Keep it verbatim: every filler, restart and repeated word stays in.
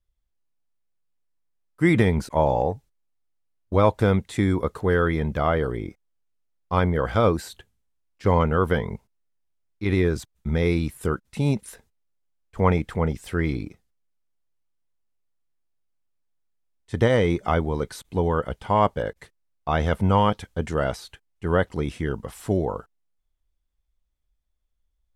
Greetings all. Welcome to Aquarian Diary. I'm your host, John Irving. It is May thirteenth, twenty twenty-three. Today I will explore a topic I have not addressed directly here before.